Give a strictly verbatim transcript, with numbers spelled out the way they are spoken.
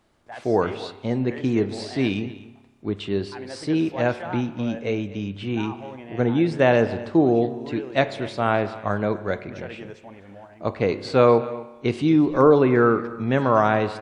force in the key of C, which is C, F, B, E, A, D, G. We're going to use that as a tool to exercise our note recognition. Okay, so if you earlier memorized